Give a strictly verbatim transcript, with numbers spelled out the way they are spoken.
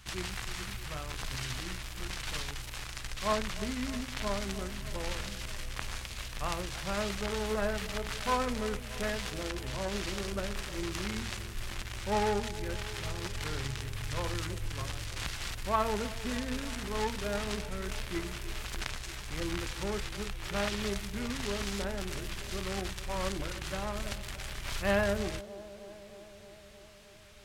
into the mountain eastern coast. On these farmers born, I'll have the land that farmers can't no longer let me leave. Oh, yes, I'll turn his daughter to fly, while the tears roll down her cheeks. In the course of time you do a man, this good old farmer die, and